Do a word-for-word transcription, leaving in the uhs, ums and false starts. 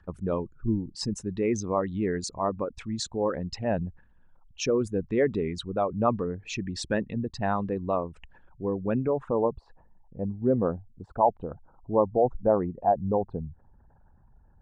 of note, who, since the days of our years are but threescore and ten, chose that their days without number should be spent in the town they loved, were Wendell Phillips and Rimmer the sculptor, who are both buried at Milton.